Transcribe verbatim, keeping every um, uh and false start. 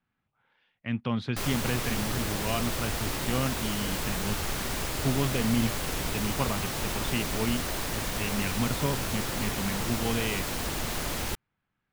Entonces siempre tenemos el jugo a nuestra disposición y tenemos jugos de mil, de mil formas. De, de por sí, hoy este, mi almuerzo me, me tomé un jugo de